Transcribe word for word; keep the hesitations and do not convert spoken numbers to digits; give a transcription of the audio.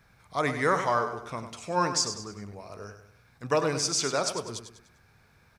Out of your heart will come torrents of living water. And brother and sister, that's what this